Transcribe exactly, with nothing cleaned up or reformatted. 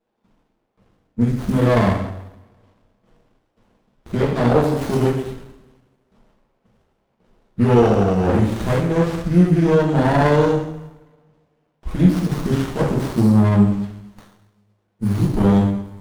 Nicht mehr da. Geht nach Hause zurück. Ja, ich kann das Spiel wieder mal fließend gesprochen haben. Super.